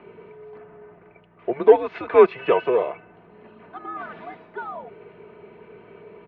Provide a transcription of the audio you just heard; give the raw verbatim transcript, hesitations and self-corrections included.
我们都是刺客请角色啊。